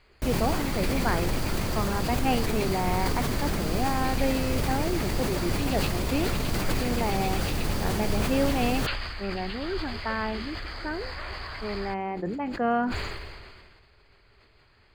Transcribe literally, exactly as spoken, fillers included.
Chiều tối anh thì như vậy, còn, à, ban ngày thì là anh có thể, a, đi tới những cái địa điểm du lịch nổi tiếng như là, à, Bà Nà Hills nè, rồi là núi Thần Tài, núi Phúc Trấn, rồi là đỉnh Ban Cờ.